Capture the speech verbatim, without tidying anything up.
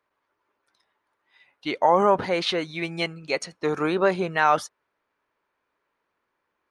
Die Europäische Union geht darüber hinaus.